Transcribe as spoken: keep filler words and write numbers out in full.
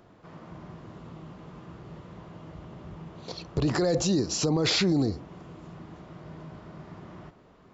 прекрати самошины